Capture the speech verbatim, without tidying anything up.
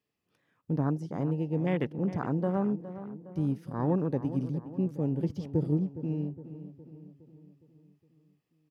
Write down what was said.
Und da haben sich einige gemeldet, unter anderem die Frauen oder die Geliebten von richtig berühmten